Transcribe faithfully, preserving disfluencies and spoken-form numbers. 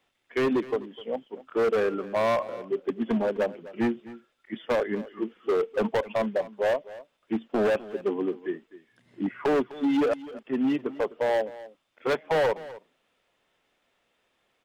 créer les conditions pour que réellement les petites et moyennes entreprises, qui sont une source importante d'emploi, puissent pouvoir se développer. Il faut aussi soutenir de façon très forte